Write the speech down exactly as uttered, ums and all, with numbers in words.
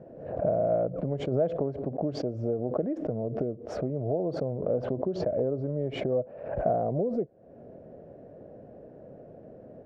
Тому що, знаєш, коли спілкуєшся з вокалістами, от ти своїм голосом спілкуєшся, а я розумію, що музика